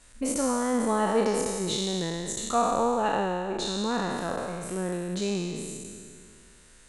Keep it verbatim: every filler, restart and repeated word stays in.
Mister Lyon's lively disposition and manners took off all that awe which on might have felt for his learning and genius.